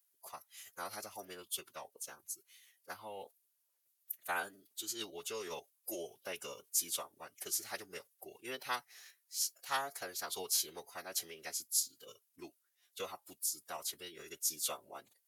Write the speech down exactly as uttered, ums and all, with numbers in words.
快，然后他在后面就追不到我这样子，然后反正就是我就有过那个急转弯，可是他就没有过，因为他他可能想说我骑那么快，那前面应该是直的路，就他不知道前面有一个急转弯，